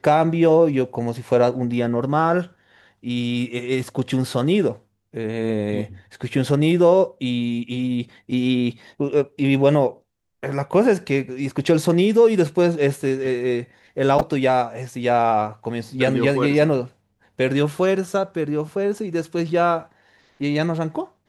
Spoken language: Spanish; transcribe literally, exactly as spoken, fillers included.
Cambio, yo como si fuera un día normal y eh, escuché un sonido. eh, Ujú. escuché un sonido y, y, y, eh, y bueno, eh, la cosa es que escuché el sonido y después este, eh, eh, el auto ya, este, ya comenzó, ya, no- Perdió ya, ya, ya fuerza. no perdió fuerza, perdió fuerza y después ya, ya, ya no arrancó.